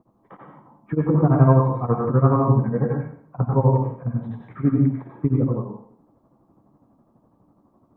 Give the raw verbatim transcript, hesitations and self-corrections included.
Juveniles are browner above and streaked below.